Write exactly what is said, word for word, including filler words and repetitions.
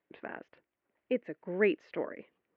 fast. It's a great story.